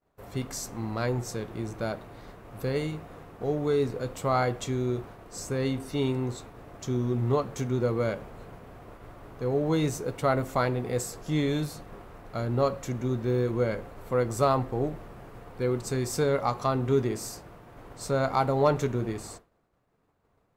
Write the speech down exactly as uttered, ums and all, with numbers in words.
fixed mindset is that they always uh, try to say things to not to do the work. They always uh, try to find an excuse uh, not to do the work. For example, they would say, "Sir, I can't do this. Sir, I don't want to do this."